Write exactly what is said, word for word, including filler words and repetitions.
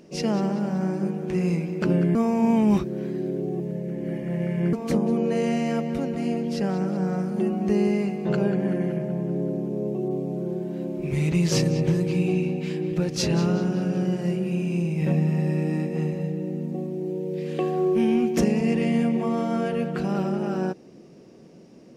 तूने अपनी जान देकर मेरी जिंदगी बचाई है। तेरे मार खा